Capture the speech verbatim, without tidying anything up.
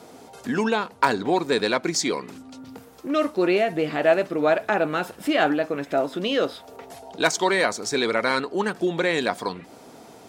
Lula al borde de la prisión. Norcorea dejará de probar armas si habla con Estados Unidos. Las Coreas celebrarán una cumbre en la frontera